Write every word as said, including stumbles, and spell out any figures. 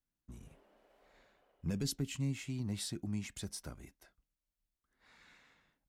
Nebezpečnější, než si umíš představit.